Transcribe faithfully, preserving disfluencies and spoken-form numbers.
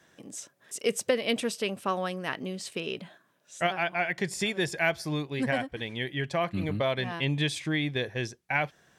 It's been interesting following that news feed. So. I, I could see this absolutely happening. You're, you're talking mm-hmm. about an yeah. industry that has absolutely